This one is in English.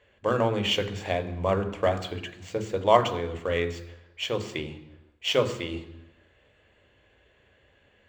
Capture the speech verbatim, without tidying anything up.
Byrne only shook his head and muttered threats which consisted largely of the phrase, "She'll see, she'll see."